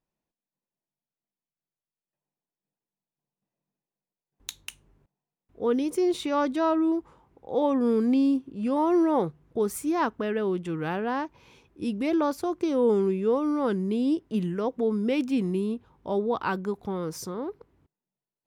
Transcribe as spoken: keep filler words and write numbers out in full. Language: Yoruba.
Òní tí ń ṣe ọjọ́rú, oòrùn ni yóò ràn, kò sí àpẹẹrẹ òjò rárá. Ìgbélọsókè oòrùn yóò ràn ní ìlọ́po méjì ní ọwọ́ aago kan ọ̀sán.